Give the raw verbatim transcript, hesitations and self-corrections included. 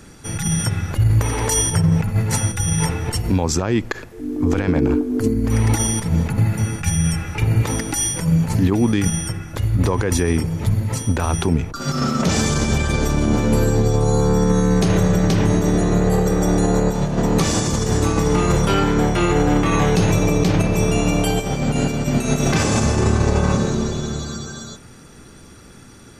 Mozaik vremena. Ljudi, događaji, datumi.